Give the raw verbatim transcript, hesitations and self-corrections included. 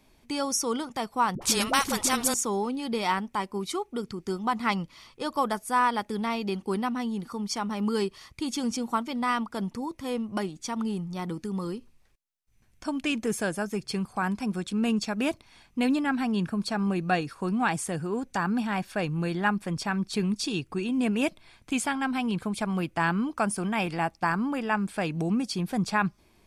Tiêu số lượng tài khoản chiếm ba phần trăm dân số như đề án tái cấu trúc được Thủ tướng ban hành. Yêu cầu đặt ra là từ nay đến cuối năm hai nghìn không trăm hai mươi, thị trường chứng khoán Việt Nam cần thu hút thêm bảy trăm nghìn nhà đầu tư mới. Thông tin từ Sở Giao dịch Chứng khoán Thành phố Hồ Chí Minh cho biết, nếu như năm hai nghìn không trăm mười bảy khối ngoại sở hữu tám mươi hai phẩy mười lăm phần trăm chứng chỉ quỹ niêm yết, thì sang năm hai nghìn không trăm mười tám con số này là tám mươi lăm phẩy bốn mươi chín phần trăm.